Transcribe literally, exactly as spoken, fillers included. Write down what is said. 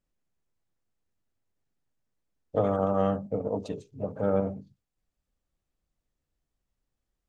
Euh, euh, ok. Donc, euh,